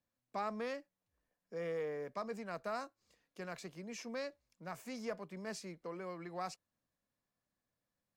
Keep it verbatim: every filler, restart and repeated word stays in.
πάμε, ε, πάμε δυνατά και να ξεκινήσουμε να φύγει από τη μέση, το λέω λίγο άσχημα.